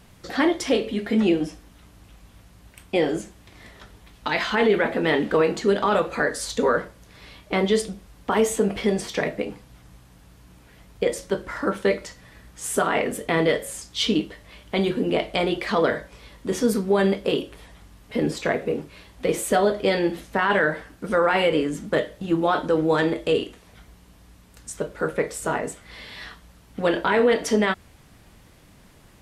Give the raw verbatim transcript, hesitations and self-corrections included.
The kind of tape you can use is, I highly recommend going to an auto parts store and just buy some pinstriping. It's the perfect size and it's cheap and you can get any color. This is one eighth pinstriping. They sell it in fatter varieties, but you want the one eighth. It's the perfect size. When I went to now